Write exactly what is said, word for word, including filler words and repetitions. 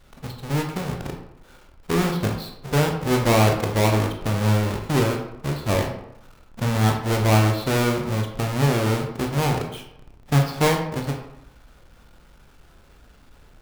as to their character. For instance, that whereby the body was primarily here is health, and that whereby the soul was primarily is knowledge. Hence health is a